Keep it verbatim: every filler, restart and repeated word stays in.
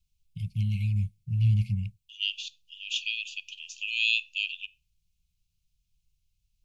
يكون اللعيبة الليلة كده.